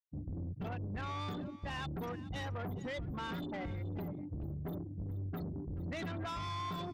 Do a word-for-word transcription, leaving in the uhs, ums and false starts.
but none that would ever take my hand. Been a long